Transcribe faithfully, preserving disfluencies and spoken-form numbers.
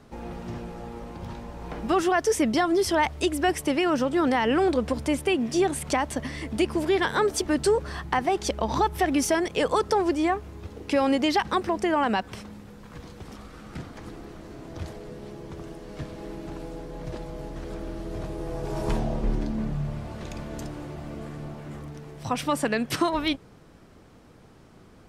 Bonjour à tous et bienvenue sur la Xbox T V. Aujourd'hui on est à Londres pour tester Gears quatre, découvrir un petit peu tout avec Rob Ferguson, et autant vous dire qu'on est déjà implanté dans la map. Franchement ça donne pas envie.